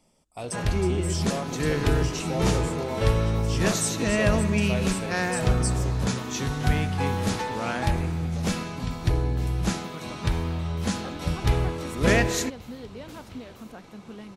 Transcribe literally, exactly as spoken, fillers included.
Alternativ schlagen Vorschläge vor. Just tell me how to make it right. Let's... Jag har helt nyligen haft mer kontakt än på länge.